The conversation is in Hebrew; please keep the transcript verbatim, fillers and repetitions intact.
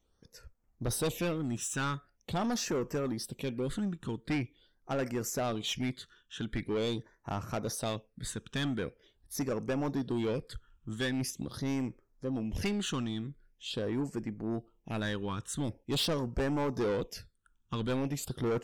בספר ניסה כמה שיותר להסתכל באופן ביקורתי על הגרסה הרשמית של פיגועי ה-אחד עשר בספטמבר. הציג הרבה מאוד עדויות ומסמכים ומומחים שונים שהיו ודיברו על האירוע עצמו. יש הרבה מאוד דעות, הרבה מאוד הסתכלויות